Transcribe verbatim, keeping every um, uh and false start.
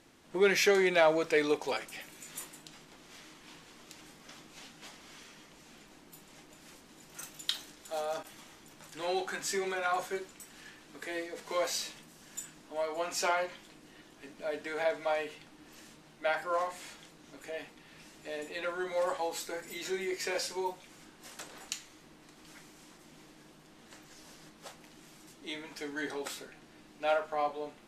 We're going to show you now what they look like. Uh, normal concealment outfit. Okay, of course, on my one side, I, I do have my Makarov. Okay, and inner remote holster, easily accessible, even to reholster. Not a problem.